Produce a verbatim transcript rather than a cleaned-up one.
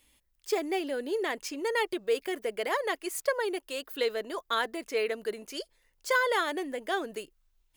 చెన్నైలోని నా చిన్ననాటి బేకర్ దగ్గర నాకిష్టమైన కేక్ ఫ్లేవర్ను ఆర్డర్ చేయడం గురించి చాలా ఆనందంగా ఉంది.